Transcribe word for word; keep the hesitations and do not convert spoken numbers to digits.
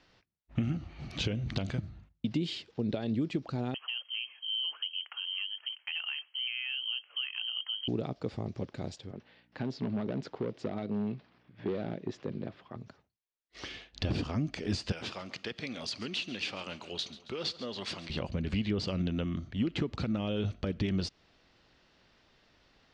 Mhm. Schön, danke. Die dich und deinen YouTube-Kanal oder abgefahren Podcast hören. Kannst du noch mal ganz kurz sagen, wer ist denn der Frank? Der Frank ist der Frank Depping aus München. Ich fahre einen großen Bürstner, so fange ich auch meine Videos an in einem YouTube-Kanal, bei dem es